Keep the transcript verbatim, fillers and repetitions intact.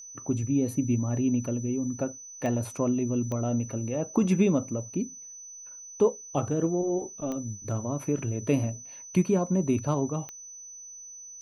कुछ भी ऐसी बीमारी निकल गई, उनका कोलेस्ट्रॉल लेवल बड़ा निकल गया, कुछ भी मतलब कि, तो अगर वो अ, दवा फिर लेते हैं, क्योंकि आपने देखा होगा